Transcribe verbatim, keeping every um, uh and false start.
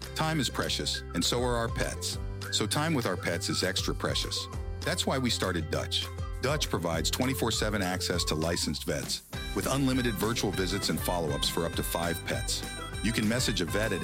Time is precious, and so are our pets. So time with our pets is extra precious. That's why we started Dutch. Dutch provides twenty-four seven access to licensed vets with unlimited virtual visits and follow-ups for up to five pets. You can message a vet at